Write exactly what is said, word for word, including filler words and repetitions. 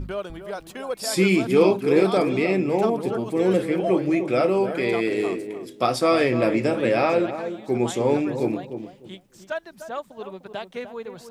Sí, yo creo también, ¿no? Te puedo poner un ejemplo muy claro que pasa en la vida real, como son, como,